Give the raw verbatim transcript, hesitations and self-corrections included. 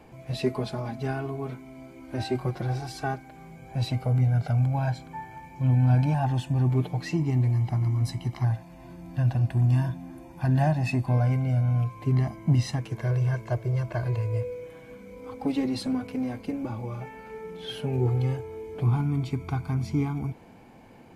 resiko salah jalur, resiko tersesat, resiko binatang buas, belum lagi harus berebut oksigen dengan tanaman sekitar. Dan tentunya ada resiko lain yang tidak bisa kita lihat tapi nyata adanya. Aku jadi semakin yakin bahwa sesungguhnya Tuhan menciptakan siang